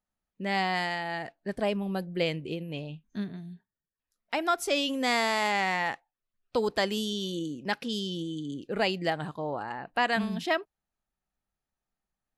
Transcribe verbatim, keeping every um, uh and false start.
na na-try mong mag-blend in eh. Mm-mm. I'm not saying na totally naki-ride lang ako ah. Parang, mm. syempre,